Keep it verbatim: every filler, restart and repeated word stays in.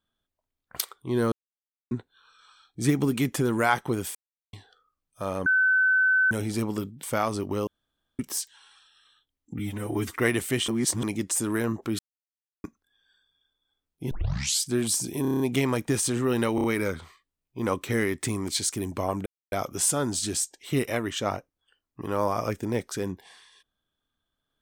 You know, he's able to get to the rack with a th- um, you know, he's able to fouls at will. It's, you know, with great efficiency when he gets to the rim. You know, there's in a game like this, there's really no way to, you know, carry a team that's just getting bombed out. The Suns just hit every shot, you know, a lot like the Knicks. And